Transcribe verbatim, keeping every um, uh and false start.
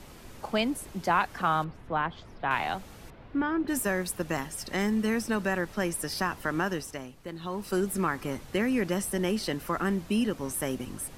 Quince.com slash style. Mom deserves the best, and there's no better place to shop for Mother's Day than Whole Foods Market. They're your destination for unbeatable savings.